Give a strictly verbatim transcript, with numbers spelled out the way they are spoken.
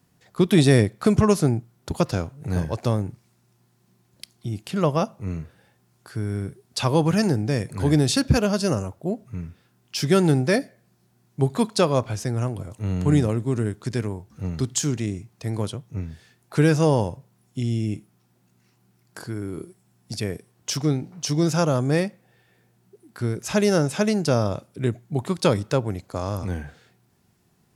그것도 이제 큰 플롯은 똑같아요. 그러니까 네. 어떤 이 킬러가 음. 그 작업을 했는데 네. 거기는 실패를 하진 않았고 음. 죽였는데 목격자가 발생을 한 거예요. 음. 본인 얼굴을 그대로 음. 노출이 된 거죠. 음. 그래서 이 그 이제 죽은 죽은 사람의 그 살인한 살인자를 목격자가 있다 보니까 네.